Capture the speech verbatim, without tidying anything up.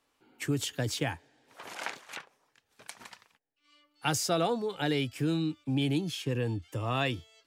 cho'chqacha. Assalomu alaykum mening shirin toy.